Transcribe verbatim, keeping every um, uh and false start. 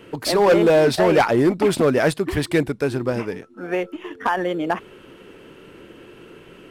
شنو شنو اللي عينتوا شنو اللي عشتوا كيفاش كانت التجربه هذيا؟ خليني نحكي